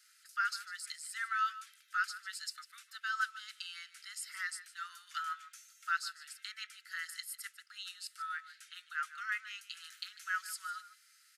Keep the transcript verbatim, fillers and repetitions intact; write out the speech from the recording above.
phosphorus is zero. Phosphorus is for root development, and this has no um, phosphorus in it because it's typically used for in-ground gardening and in-ground soil